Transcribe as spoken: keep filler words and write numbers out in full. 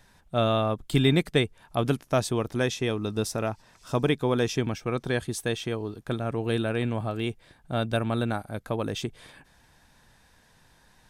کلینیک دی او دلته تاسو ورتلی شئ او له ده سره خبرې کولی شئ، مشوره ترې اخیستی شئ او که ناروغۍ لرئ نو هغې درملنه کولی شئ.